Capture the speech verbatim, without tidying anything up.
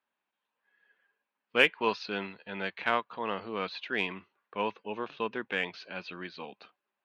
Lake Wilson and the Kaukonahua Stream both overflowed their banks as a result.